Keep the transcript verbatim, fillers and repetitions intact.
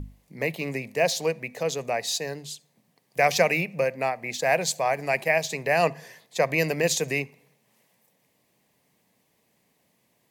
making thee desolate because of thy sins. Thou shalt eat, but not be satisfied, and thy casting down shall be in the midst of thee.